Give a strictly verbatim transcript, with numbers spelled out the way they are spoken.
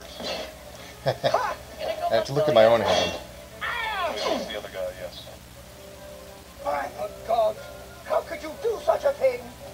I have to look at my own hand. The other guy, yes. My God, how could you do such a thing?